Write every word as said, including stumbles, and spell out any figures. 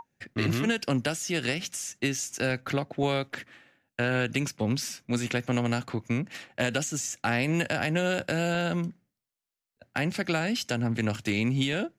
mhm. Infinite und das hier rechts ist äh, Clockwork äh, Dingsbums. Muss ich gleich mal nochmal nachgucken. Äh, das ist ein, äh, eine, ähm, ein Vergleich. Dann haben wir noch den hier.